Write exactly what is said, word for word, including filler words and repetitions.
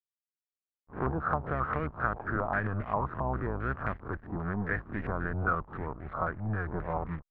Bundeskanzler Scholz hat für einen Ausbau der Wirtschaftsbeziehungen westlicher Länder zur Ukraine geworben.